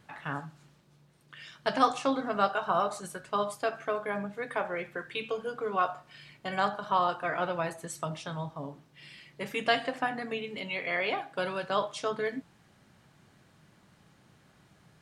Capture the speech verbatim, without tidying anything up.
dot com. Adult Children of Alcoholics is a twelve-step program of recovery for people who grew up in an alcoholic or otherwise dysfunctional home. If you'd like to find a meeting in your area, go to Adult Children